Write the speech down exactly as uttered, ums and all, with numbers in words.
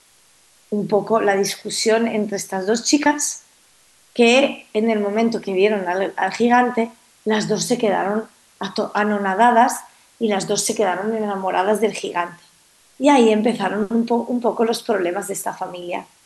un poco la discusión entre estas dos chicas, que en el momento que vieron al, al gigante, las dos se quedaron anonadadas y las dos se quedaron enamoradas del gigante. Y ahí empezaron un, po un poco los problemas de esta familia.